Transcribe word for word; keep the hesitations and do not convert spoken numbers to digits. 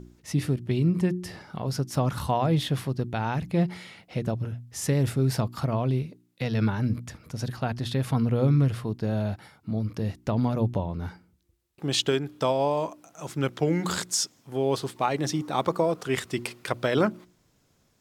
Sie verbindet also das Archaische von den Bergen, hat aber sehr viele sakrale Elemente. Das erklärt Stefan Römer von den Monte Tamaro-Bahnen. Wir stehen hier auf einem Punkt, wo es auf beiden Seiten runtergeht, Richtung Kapelle.